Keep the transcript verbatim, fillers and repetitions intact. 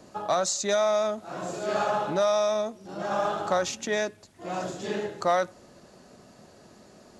Asya na kaschit